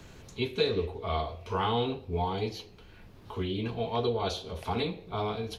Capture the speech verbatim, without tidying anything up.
If they look uh, brown, white, green, or otherwise uh, funny, uh, it's